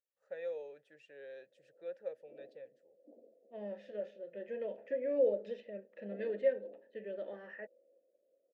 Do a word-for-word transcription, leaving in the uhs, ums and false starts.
很有就是就是哥特风的建筑。哦，是的，是的，对，就那种，就因为我之前可能没有见过吧，就觉得哇，还